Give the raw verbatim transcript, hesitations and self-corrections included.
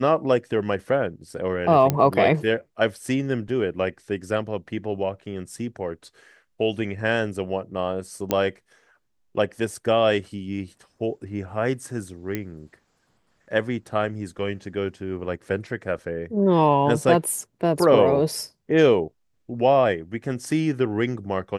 not like they're my friends or anything. Oh, okay. Like they're, I've seen them do it. Like the example of people walking in seaports, holding hands and whatnot. So like, like this guy, he he hides his ring every time he's going to go to like Venture Cafe. And Oh, it's like, that's that's bro, gross. ew, why? We can see the ring mark on